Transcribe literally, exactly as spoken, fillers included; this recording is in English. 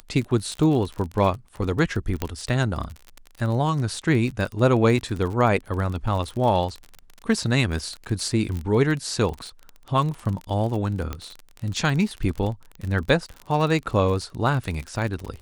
teakwood stools were brought for the richer people to stand on, and along the street that led away to the right around the palace walls, Chris and Amos could see embroidered silks hung from all the windows, and Chinese people in their best holiday clothes laughing excitedly.